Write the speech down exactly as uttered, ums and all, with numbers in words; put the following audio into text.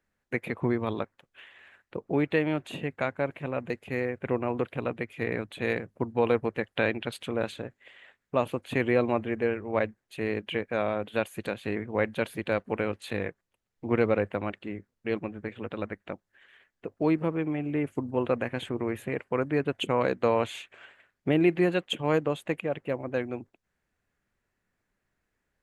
দেখে খুবই ভালো লাগতো। তো ওই টাইমে হচ্ছে কাকার খেলা দেখে, রোনালদোর খেলা দেখে হচ্ছে ফুটবলের প্রতি একটা ইন্টারেস্ট চলে আসে। প্লাস হচ্ছে রিয়াল মাদ্রিদের হোয়াইট যে জার্সিটা, সেই হোয়াইট জার্সিটা পরে হচ্ছে ঘুরে বেড়াইতাম আর কি, রিয়াল মাদ্রিদের খেলা টেলা দেখতাম। তো ওইভাবে মেনলি ফুটবলটা দেখা শুরু হয়েছে। এরপরে দুই হাজার ছয় দশ, মেনলি দুই হাজার ছয় দশ থেকে আর কি আমাদের একদম